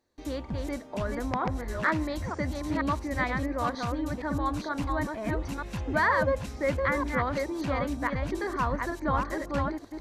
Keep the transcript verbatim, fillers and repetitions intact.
Kate Sid all them off and makes Sid's scheme of uniting Roshni with her mom come to an end. Well, with Sid and Roshni getting back to the house, the plot is going to